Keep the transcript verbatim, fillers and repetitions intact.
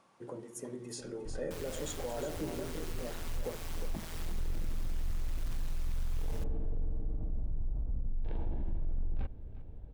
Per condizioni di salute, la sua scuola finì in acqua.